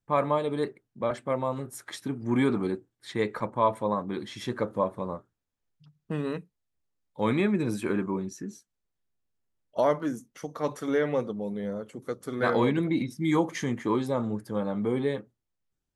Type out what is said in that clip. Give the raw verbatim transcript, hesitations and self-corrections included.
parmağıyla böyle baş parmağını sıkıştırıp vuruyordu böyle şeye, kapağı falan, böyle şişe kapağı falan. Hı hı. Oynuyor muydunuz hiç öyle bir oyun siz? Abi çok hatırlayamadım onu ya. Çok Ya hatırlayamadım. oyunun bir ismi yok çünkü, o yüzden muhtemelen böyle